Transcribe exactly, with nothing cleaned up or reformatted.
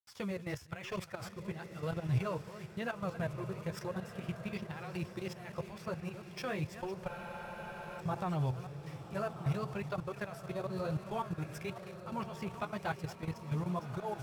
Hosťom je dnes prešovská skupina Eleven Hill. Nedávno sme v rubrike Slovenský hit týždňa hrali ich pieseň ako posledný, čo je ich spolupráca s Matanovou. Eleven Hill pritom doteraz spievali len po anglicky a možno si ich pamätáte z piesne Room of Gold.